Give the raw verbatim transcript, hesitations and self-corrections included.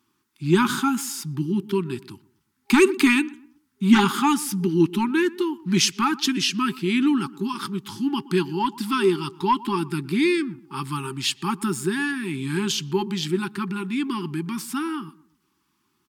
יחס ברוטו נטו. כן, כן, יחס ברוטו נטו. משפט שנשמע כאילו לקוח מתחום הפירות והירקות או הדגים, אבל המשפט הזה יש בו בשביל הקבלנים הרבה בשר.